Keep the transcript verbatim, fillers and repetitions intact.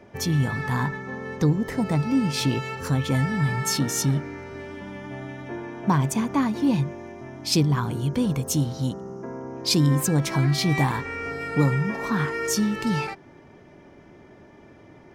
具有的独特的历史和人文气息。马家大院是老一辈的记忆，是一座城市的文化积淀。